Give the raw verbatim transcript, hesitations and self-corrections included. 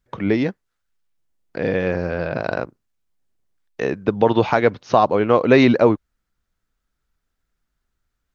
كليه. آه، ده برضو حاجه بتصعب، او لأن هو قليل قوي